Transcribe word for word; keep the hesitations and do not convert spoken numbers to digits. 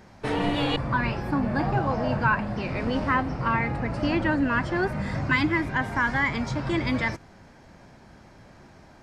Alright, so look at what we got here. We have our Tortilla Joe's nachos. Mine has asada and chicken, and Jeff's